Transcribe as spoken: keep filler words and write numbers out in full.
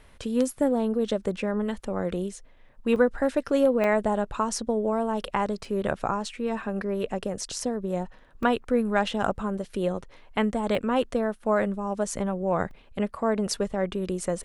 To use the language of the German authorities, we were perfectly aware that a possible warlike attitude of Austria-Hungary against Serbia might bring Russia upon the field, and that it might therefore involve us in a war, in accordance with our duties as